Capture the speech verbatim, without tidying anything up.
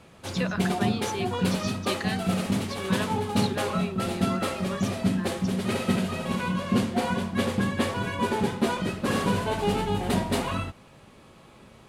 bityo akaba yizeye ko iki kigega kimara kuzura uyu muyoboro umaze kurangira.